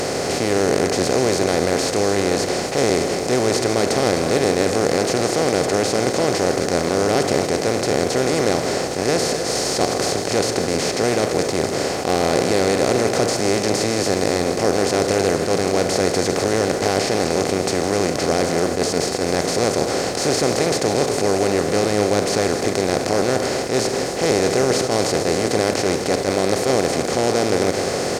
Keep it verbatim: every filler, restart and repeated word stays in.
here, which is always a nightmare story, is, hey, they wasted my time. They didn't ever answer the phone after I signed a contract with them, or I can't get them to answer an email. This sucks, just to be straight up with you. Uh, you know, it undercuts the agencies and, and partners out there that are building websites as a career and a passion and looking to really drive your business to the next level. So some things to look for when you're building a website or picking that partner is, hey, that they're responsive, that you can actually get them on the phone. If you call them, they're going to